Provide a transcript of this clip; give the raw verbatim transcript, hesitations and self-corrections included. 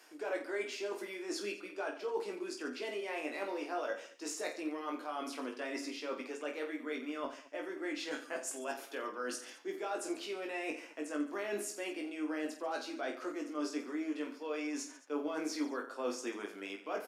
We've got a great show for you this week. We've got Joel Kim Booster, Jenny Yang, and Emily Heller dissecting rom-coms from a Dynasty show because like every great meal, every great show has leftovers. We've got some Q and A and some brand spanking new rants brought to you by Crooked's most aggrieved employees, the ones who work closely with me. But